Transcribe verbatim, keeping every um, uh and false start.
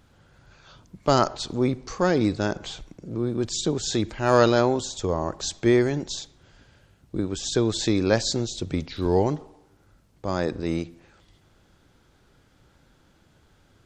But we pray that we would still see parallels to our experience. We would still see lessons to be drawn by the